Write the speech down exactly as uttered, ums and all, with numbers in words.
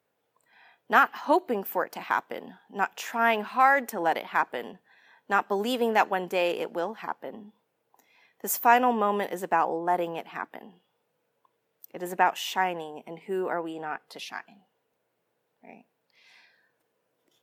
Not hoping for it to happen, not trying hard to let it happen, not believing that one day it will happen. This final moment is about letting it happen. It is about shining, and who are we not to shine, right?